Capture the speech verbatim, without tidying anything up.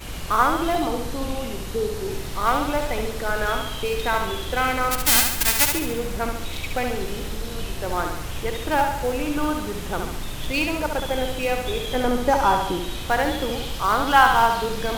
आंग्ल मैसूरु युद्धेषु आंग्लसैनिकानां तेषां मित्राणां विरुद्धं क्षिपणिः नियोजितवान्, यत्र कोलिलूर् युद्धं श्रीरङ्गपत्तनस्य वेतनं च आसीत्। परन्तु आङ्ग्लाः दुर्गं